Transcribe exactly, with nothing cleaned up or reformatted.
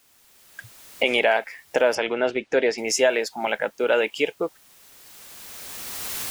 En Irak, tras algunas victorias iniciales como la captura de Kirkuk,